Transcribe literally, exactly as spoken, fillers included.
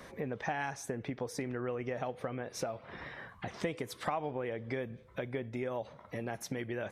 in the past, and people seem to really get help from it. So I think it's probably a good a good deal, and that's maybe the